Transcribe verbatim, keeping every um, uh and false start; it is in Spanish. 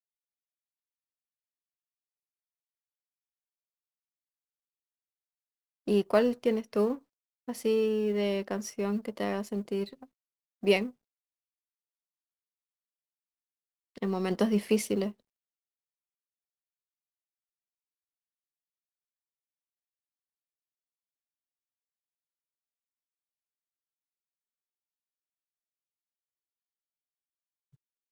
¿Y cuál tienes tú, así de canción que te haga sentir bien en momentos difíciles?